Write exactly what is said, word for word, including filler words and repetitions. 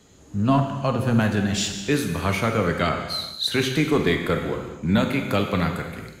Not out of imagination. इस भाषा का विकास सृष्टि को देखकर हुआ, न कि कल्पना करके।